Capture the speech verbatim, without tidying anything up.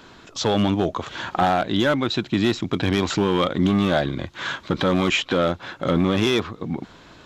Соломон Волков. А я бы все-таки здесь употребил слово «гениальный», потому что Нуреев